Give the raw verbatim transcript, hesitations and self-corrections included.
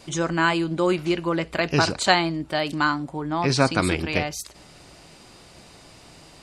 I giornali un due virgola tre per cento in mancul, no? Esattamente.